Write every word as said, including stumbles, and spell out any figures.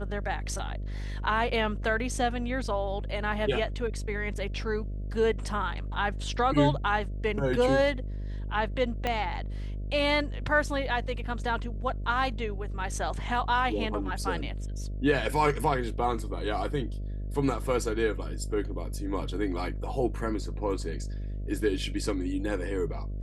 of their backside. I am thirty-seven years old, and I have yeah. yet to experience a true good time. I've struggled. Mm. I've been Very good. True. I've been bad. And personally, I think it comes down to what I do with myself, how I handle one hundred percent my finances. Yeah, if I if I could just balance with that, yeah, I think from that first idea of like spoken about too much, I think like the whole premise of politics is that it should be something that you never hear about.